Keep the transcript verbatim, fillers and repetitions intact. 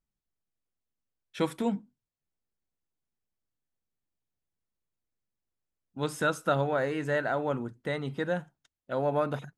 شفته؟ بص يا اسطى، هو ايه زي الاول والتاني كده. هو برضه حتى